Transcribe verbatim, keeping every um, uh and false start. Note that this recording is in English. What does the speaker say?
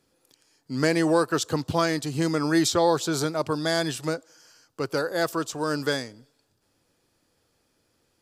Many workers complained to human resources and upper management, but their efforts were in vain.